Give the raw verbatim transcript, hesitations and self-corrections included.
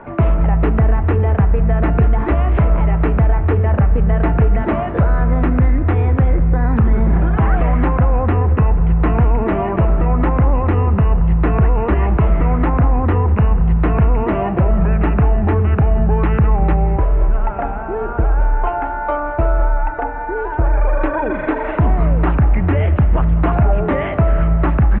Rápida, rápida, rápida, rápida. Rápida, rápida, rápida, rápida. Suavemente bésame.